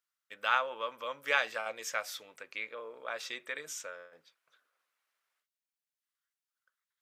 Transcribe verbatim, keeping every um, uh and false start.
Me dá, vamos, vamos viajar nesse assunto aqui que eu achei interessante.